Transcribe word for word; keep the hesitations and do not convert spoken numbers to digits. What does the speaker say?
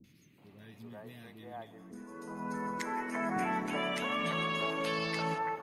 तो गाइस मिलते हैं आगे।